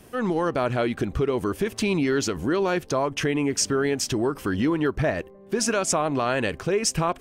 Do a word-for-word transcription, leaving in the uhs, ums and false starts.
Learn more about how you can put over fifteen years of real-life dog training experience to work for you and your pet. Visit us online at clays top